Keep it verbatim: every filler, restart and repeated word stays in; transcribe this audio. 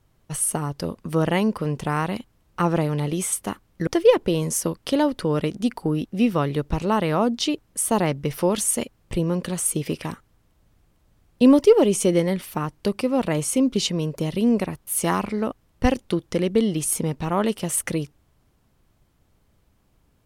passato vorrei incontrare, avrei una lista. Tuttavia penso che l'autore di cui vi voglio parlare oggi sarebbe forse primo in classifica. Il motivo risiede nel fatto che vorrei semplicemente ringraziarlo per tutte le bellissime parole che ha scritto.